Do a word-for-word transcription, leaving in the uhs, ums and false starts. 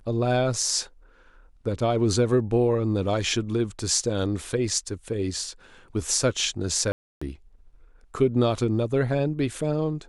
Alas, that I was ever born, that I should live to stand face to face with such necessity. Could not another hand be found?